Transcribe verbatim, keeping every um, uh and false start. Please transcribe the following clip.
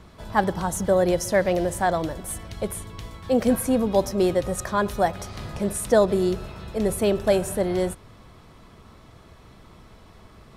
have the possibility of serving in the settlements. It's inconceivable to me that this conflict can still be in the same place that it is